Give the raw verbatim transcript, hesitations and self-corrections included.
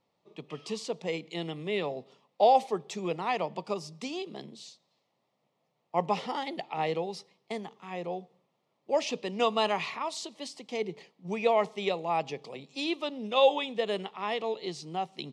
to participate in a meal offered to an idol, because demons are behind idols and idol worship. And no matter how sophisticated we are theologically, even knowing that an idol is nothing,